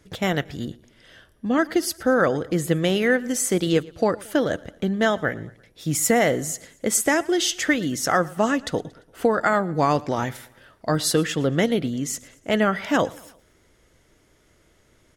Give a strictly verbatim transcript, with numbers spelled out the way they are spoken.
Canopy. Marcus Pearl is the mayor of the city of Port Phillip in Melbourne. He says established trees are vital for our wildlife, our social amenities, and our health.